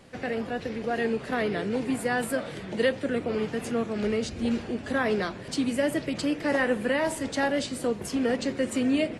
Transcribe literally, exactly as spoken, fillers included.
care a intrat în vigoare în Ucraina nu vizează drepturile comunităților românești din Ucraina, ci vizează pe cei care ar vrea să ceară și să obțină cetățenie